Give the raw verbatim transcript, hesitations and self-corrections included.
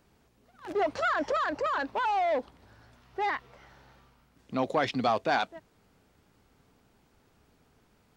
Bill, come on, come on, come on. Whoa! Back. No question about that.